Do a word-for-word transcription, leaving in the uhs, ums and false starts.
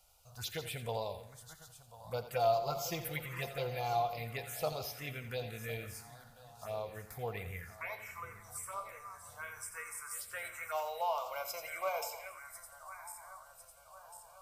description below. But uh, let's see if we can get there now and get some of Stephen Benvenue's uh, reporting here. Actually, the United States is staging all along. When I say the U S